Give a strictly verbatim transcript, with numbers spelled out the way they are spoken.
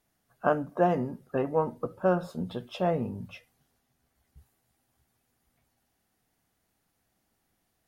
And then they want the person to change.